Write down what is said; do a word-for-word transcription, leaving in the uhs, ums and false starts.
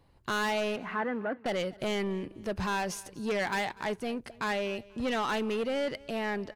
I hadn't looked at it in the past year. I, I think I, you know, I made it and